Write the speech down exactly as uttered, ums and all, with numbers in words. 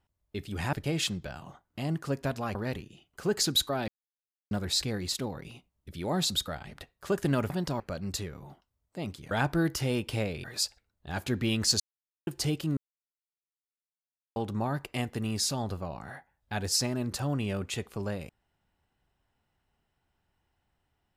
If you have a notification bell and click that like already, click subscribe for another scary story. If you are subscribed, click the notification button too. Thank you. Rapper Tay Kayers, after being suspected of taking old Mark Anthony Saldivar at a San Antonio Chick-fil-A.